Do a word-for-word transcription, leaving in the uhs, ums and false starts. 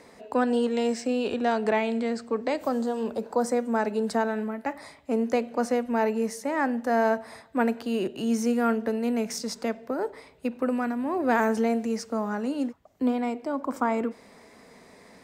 ఎక్కువ నీళ్ళు వేసి ఇలా గ్రైండ్ చేసుకుంటే కొంచెం ఎక్కువసేపు మరిగించాలన్నమాట. ఎంత ఎక్కువసేపు మరిగిస్తే అంత మనకి ఈజీగా ఉంటుంది నెక్స్ట్ స్టెప్. ఇప్పుడు మనము వ్యాజ్లైన్ తీసుకోవాలి. నేనైతే ఒక ఫైవ్ రూ